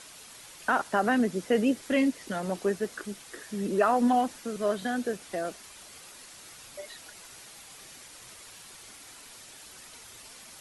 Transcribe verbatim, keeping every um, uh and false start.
Ah, tá bem, mas isso é diferente, isso não é uma coisa que, que almoças ou jantas, certo?